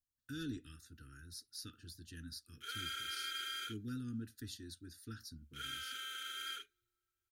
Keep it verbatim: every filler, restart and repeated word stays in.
Early arthrodires, such as the genus Arctopus, were well-armoured fishes with flattened bodies.